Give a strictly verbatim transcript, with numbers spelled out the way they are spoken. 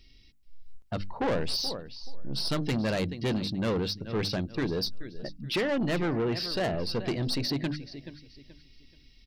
Of course, something that I didn't notice the first time through this, Jared never really says that the M C C controls.